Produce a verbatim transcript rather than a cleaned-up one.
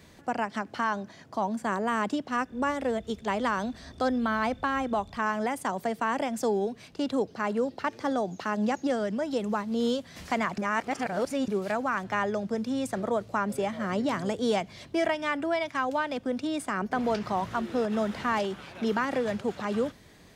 ปรักหักพังของศาลาที่พักบ้านเรือนอีกหลายหลังต้นไม้ป้ายบอกทางและเสาไฟฟ้าแรงสูงที่ถูกพายุพัดถล่มพังยับเยินเมื่อเย็นวานนี้ขณะนี้นักข่าวอยู่ระหว่างการลงพื้นที่สำรวจความเสียหายอย่างละเอียดมีรายงานด้วยนะคะว่าในพื้นที่สามตำบลของอำเภอโนนไทยมีบ้านเรือนถูกพายุ